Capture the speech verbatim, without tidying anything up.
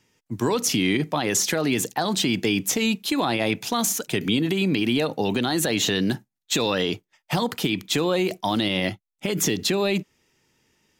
Brought to you by Australia's L G B T Q I A plus community media organisation, Joy. Help keep Joy on air. Head to Joy.